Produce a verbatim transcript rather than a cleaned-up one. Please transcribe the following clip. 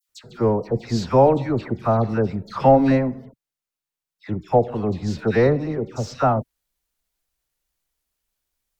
questo episodio che parla di come il popolo di Israele è passato